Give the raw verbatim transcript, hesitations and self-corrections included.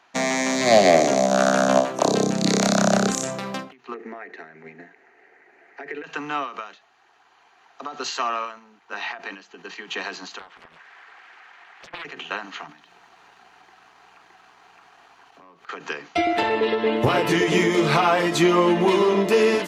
People of my time, Weena. I could let them know about, about the sorrow and the happiness that the future has in store for them. They could learn from it. Or could they? Why do you hide your wounded